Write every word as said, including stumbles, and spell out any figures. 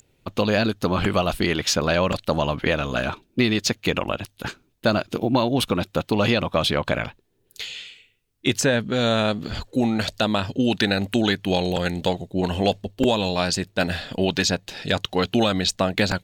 Mutta oli älyttömän hyvällä fiiliksellä ja odottavalla mielellä ja niin itsekin olen, että tänä, mä uskon, että tulee hieno kausi Jokerille. Itse kun tämä uutinen tuli tuolloin toukokuun loppupuolella ja sitten uutiset jatkoi tulemistaan kesä,